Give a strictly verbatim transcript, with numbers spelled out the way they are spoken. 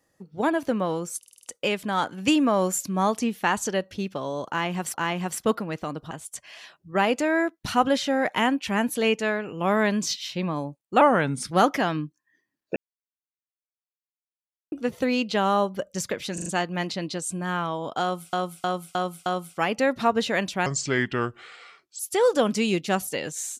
one of the most, if not the most multifaceted people I have I have spoken with on the past. Writer, publisher, and translator Lawrence Schimmel. Lawrence, welcome. The three job descriptions I'd mentioned just now of of of of, of writer, publisher, and translator still don't do you justice.